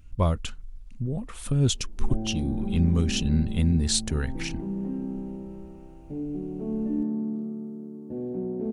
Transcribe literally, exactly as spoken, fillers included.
But what first put you in motion in this direction?